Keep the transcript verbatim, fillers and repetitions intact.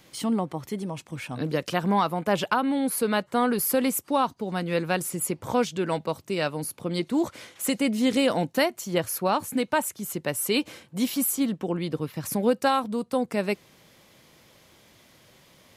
de l'emporter dimanche prochain. Eh bien, clairement, avantage à Mons ce matin. Le seul espoir pour Manuel Valls et ses proches de l'emporter avant ce premier tour, c'était de virer en tête hier soir. Ce n'est pas ce qui s'est passé. Difficile pour lui de refaire son retard, d'autant qu'avec